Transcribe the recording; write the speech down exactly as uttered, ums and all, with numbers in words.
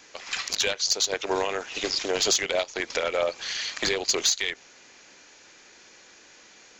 Jackson's such a heck of a runner. He can, you know, he's such a good athlete that uh, he's able to escape.